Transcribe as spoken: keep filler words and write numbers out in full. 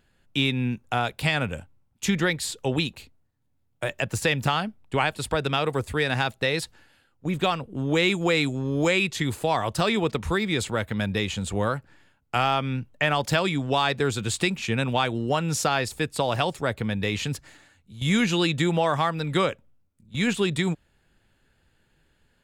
in uh, Canada, two drinks a week at the same time? Do I have to spread them out over three and a half days? We've gone way, way, way too far. I'll tell you what the previous recommendations were, um, and I'll tell you why there's a distinction and why one-size-fits-all health recommendations usually do more harm than good. Usually do